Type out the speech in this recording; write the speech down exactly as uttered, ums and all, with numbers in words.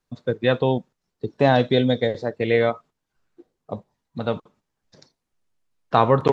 कर दिया, तो देखते हैं आईपीएल में कैसा खेलेगा अब। मतलब ताबड़तोड़